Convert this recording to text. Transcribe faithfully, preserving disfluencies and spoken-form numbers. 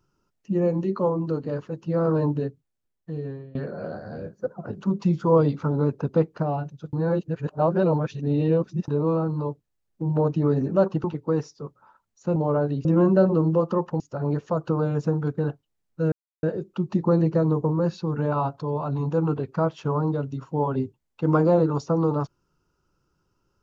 ti rendi conto che effettivamente eh, eh, tutti i tuoi, fra virgolette, peccati, tutte le vite, davvero ma ci non hanno un motivo di... Infatti che questo sta moralista, diventando un po' troppo anche il fatto, per esempio, che eh, tutti quelli che hanno commesso un reato all'interno del carcere o anche al di fuori, che magari lo stanno nascondendo,